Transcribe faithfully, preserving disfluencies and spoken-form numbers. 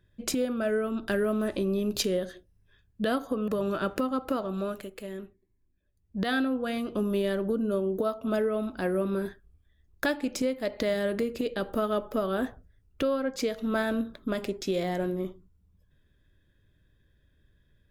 tye ma rom aroma i nyim cik dok obongo apokapoka mo keken. Dano weng omyero gunong gwok ma rom aroma. Ka kitye ka terogi ki apokapoka, turo cik man ma kityeroni.